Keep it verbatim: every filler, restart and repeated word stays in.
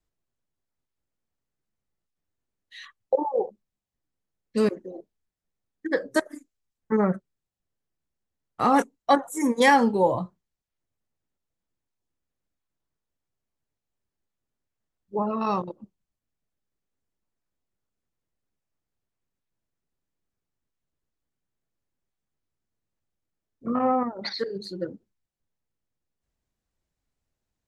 哦，对对，这这嗯，哦哦，自己酿过，哇哦，嗯，是的，是的，